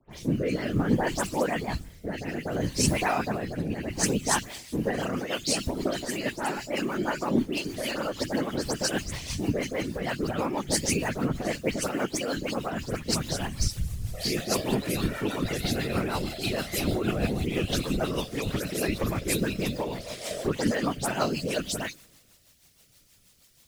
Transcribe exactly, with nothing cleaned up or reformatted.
Cierta función, flujo de diagonal, giración, uno de movimientos con la adopción de la información del tiempo. Pues tendremos parado y